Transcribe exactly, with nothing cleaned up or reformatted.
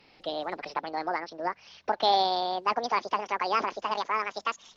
que, bueno, porque se está poniendo de moda, ¿no? Sin duda, porque da comienzo a las fiestas de nuestra localidad, a las fiestas de Riazor, unas fiestas